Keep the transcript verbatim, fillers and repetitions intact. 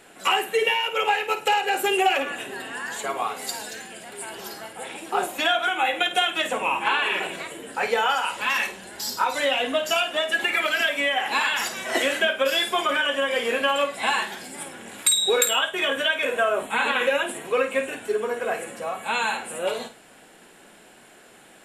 हस्तिनापुर अयंबत्तार देशंगल शाबाश हस्तिनापुर अयंबत्तार देशमा ஐயா அப்படி ஐம்பத்தாறு தேசத்துக்கு மன்னனாகிய இந்த பிரதீப மகாராஜாக இருந்தாலும் ஒரு நாட்டுக்கு அரசராக இருந்தாலும் உங்களுக்கு என்று திருமணங்கள் ஆகிருச்சா